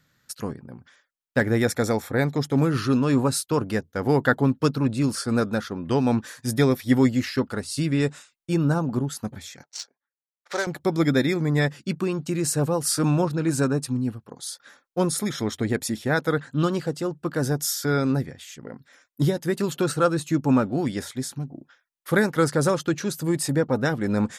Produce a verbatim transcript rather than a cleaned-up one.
стройным. Тогда я сказал Фрэнку, что мы с женой в восторге от того, как он потрудился над нашим домом, сделав его еще красивее, и нам грустно прощаться. Фрэнк поблагодарил меня и поинтересовался, можно ли задать мне вопрос. Он слышал, что я психиатр, но не хотел показаться навязчивым. Я ответил, что с радостью помогу, если смогу. Фрэнк рассказал, что чувствует себя подавленным